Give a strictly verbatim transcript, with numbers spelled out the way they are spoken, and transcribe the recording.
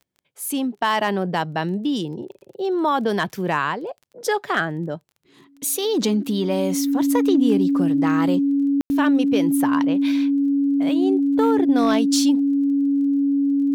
Si imparano da bambini, in modo naturale, giocando. Sì, gentile, sforzati di ricordare. Fammi pensare. Intorno ai cinque